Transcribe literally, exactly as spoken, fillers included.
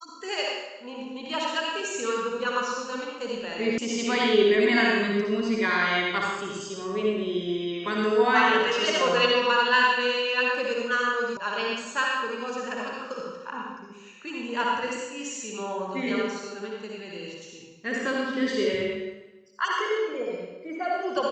Mi, mi piace tantissimo e dobbiamo assolutamente ripetere. Sì, sì, poi per me l'argomento musica è vastissimo, quindi quando vuoi... Guarda, per me potremmo parlarne anche per un anno, di... avrei un sacco di cose da raccontarvi, quindi a prestissimo dobbiamo sì. assolutamente rivederci. È stato un piacere. Anche per me, ti saluto.